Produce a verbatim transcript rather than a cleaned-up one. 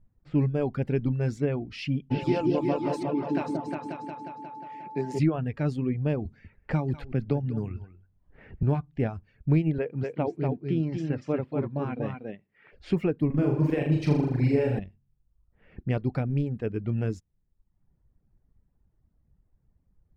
Sul meu către Dumnezeu și El mă va asculta. În ziua necazului meu caut pe Domnul. Noaptea mâinile îmi stau întinse fără formare. Sufletul meu nu vrea nicio mângâiere. Mi-aduc aminte de Dumnezeu.